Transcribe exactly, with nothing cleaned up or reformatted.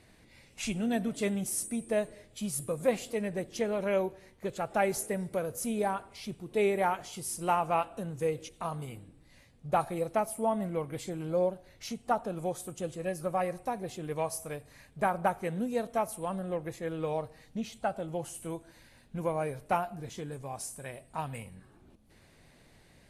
Și nu ne duce în ispită, ci zbăvește-ne de cel rău, căci a ta este împărăția și puterea și slava în veci. Amin. Dacă iertați oamenilor greșelile lor, și Tatăl vostru cel ceresc vă va ierta greșelile voastre, dar dacă nu iertați oamenilor greșelile lor, nici Tatăl vostru nu vă va ierta greșelile voastre. Amin.